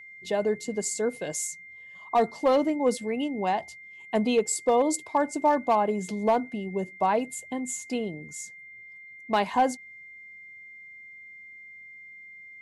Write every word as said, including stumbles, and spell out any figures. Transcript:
each other to the surface. Our clothing was wringing wet, and the exposed parts of our bodies lumpy with bites and stings. My husband